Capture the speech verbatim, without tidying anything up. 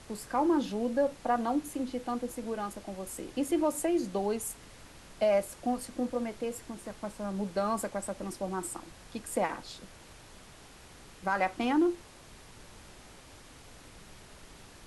buscar uma ajuda para não sentir tanta insegurança com você. E se vocês dois é, se, se comprometessem com, com essa mudança, com essa transformação, o que, que você acha? Vale a pena?